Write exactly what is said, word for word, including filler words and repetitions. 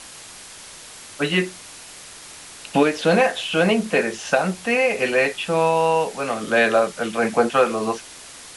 Oye, pues suena, suena interesante el hecho, bueno, la- la- el reencuentro de los dos.